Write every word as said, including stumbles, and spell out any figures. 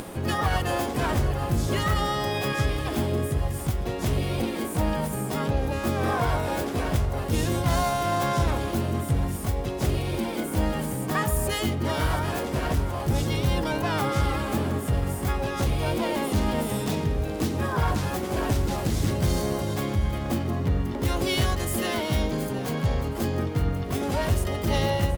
No other God but you. Jesus, Jesus, no other God but you. Jesus, Jesus, I say no other God but you. Leave him alone. Jesus, no other God but you. You heal the sick, you rest the dead.